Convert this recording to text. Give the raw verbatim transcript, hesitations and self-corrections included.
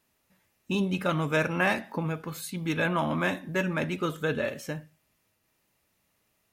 Indicano Vernet come possibile nome del medico svedese.